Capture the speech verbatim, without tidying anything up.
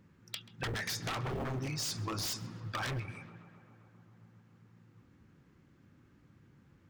The next novel release was Buy Me!